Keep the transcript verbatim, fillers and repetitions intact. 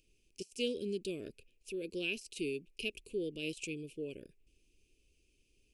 Distill in the dark through a glass tube kept cool by a stream of water.